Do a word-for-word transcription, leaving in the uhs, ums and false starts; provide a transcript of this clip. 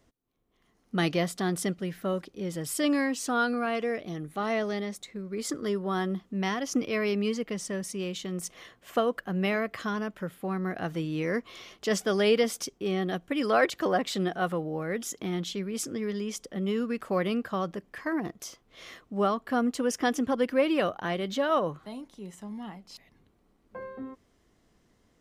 My guest on Simply Folk is a singer, songwriter, and violinist who recently won Madison Area Music Association's Folk Americana Performer of the Year, just the latest in a pretty large collection of awards, and she recently released a new recording called The Current. Welcome to Wisconsin Public Radio, Ida Jo. Thank you so much.